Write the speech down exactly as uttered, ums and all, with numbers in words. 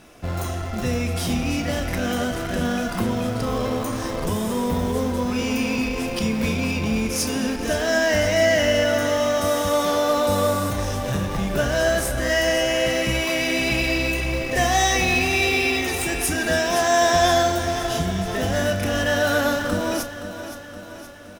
できなかったことこの想い君に伝えよう Happy birthday 大切な日だからこそ